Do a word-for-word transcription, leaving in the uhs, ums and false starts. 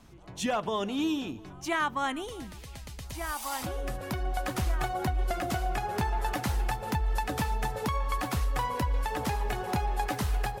جوانی جوانی جوانی